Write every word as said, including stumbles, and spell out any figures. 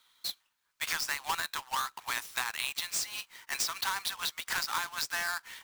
because they wanted to work with that agency, and sometimes it was because I was there,